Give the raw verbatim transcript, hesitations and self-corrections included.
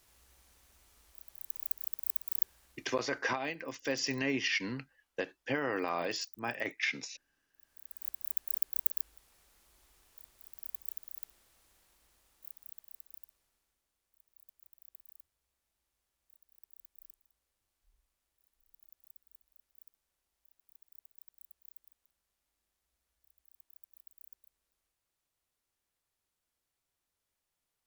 It was a kind of fascination that paralyzed my actions.